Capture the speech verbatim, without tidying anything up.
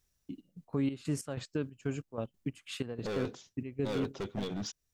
koyu yeşil saçlı bir çocuk var. Üç kişiler işte. Evet. Biri gri, Evet, takım elbise.